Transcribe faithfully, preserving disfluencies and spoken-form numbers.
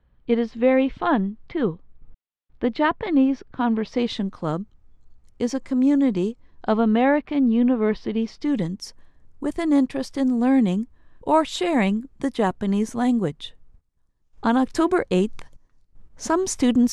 It is very fun, too. The Japanese Conversation Club is a community of American university students with an interest in learning or sharing the Japanese language. On October eighth, some students